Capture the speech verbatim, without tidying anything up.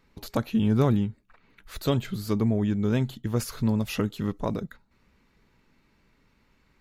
Od takiej niedoli wtrącił z zadumą jednoręki i westchnął na wszelki wypadek.